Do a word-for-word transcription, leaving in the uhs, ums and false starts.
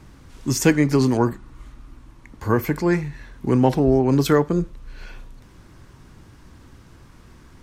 This technique doesn't work perfectly when multiple windows are open.